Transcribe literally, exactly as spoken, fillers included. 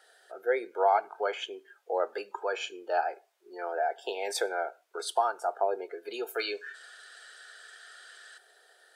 a very broad question or a big question that I, you know, that I can't answer in a response, I'll probably make a video for you.